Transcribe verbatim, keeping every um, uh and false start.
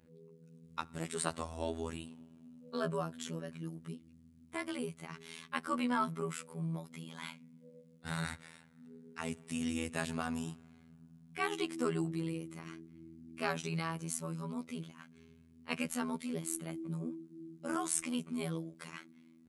A prečo sa to hovorí? Lebo ak človek ľúbi, tak lieta, ako by mal v brúšku motýle. Ah, aj ty lietaš, mami? Každý, kto ľúbi, lieta. Každý nájde svojho motýľa. A keď sa motýle stretnú, rozkvitne lúka.